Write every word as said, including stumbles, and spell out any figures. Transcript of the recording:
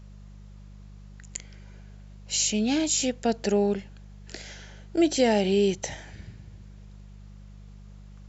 щенячий патруль метеорит